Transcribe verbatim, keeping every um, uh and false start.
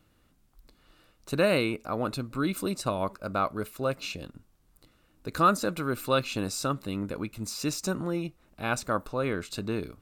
Today, I want to briefly talk about reflection. The concept of reflection is something that we consistently ask our players to do.